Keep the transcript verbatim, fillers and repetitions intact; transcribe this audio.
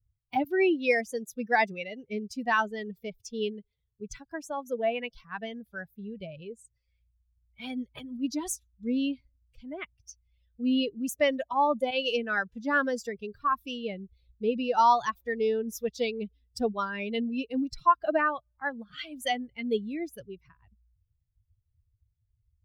every year since we graduated in two thousand fifteen, we tuck ourselves away in a cabin for a few days and and we just reconnect. We we spend all day in our pajamas drinking coffee and maybe all afternoon switching to wine, and we and we talk about our lives and, and the years that we've had.